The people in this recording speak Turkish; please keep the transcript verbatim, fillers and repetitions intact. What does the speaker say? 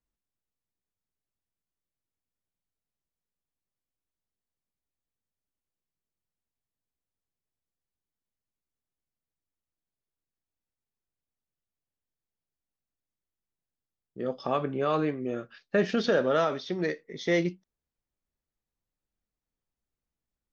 Yok abi, niye alayım ya? Sen şunu söyle bana abi, şimdi şeye git,